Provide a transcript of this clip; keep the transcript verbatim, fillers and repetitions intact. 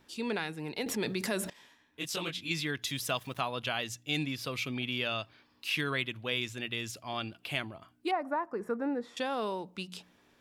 humanizing and intimate because it's so much easier to self-mythologize in these social media curated ways than it is on camera. Yeah, exactly. So then the show became